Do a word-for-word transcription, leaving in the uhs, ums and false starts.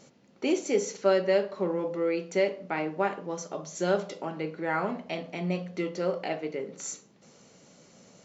This is further corroborated by what was observed on the ground and anecdotal evidence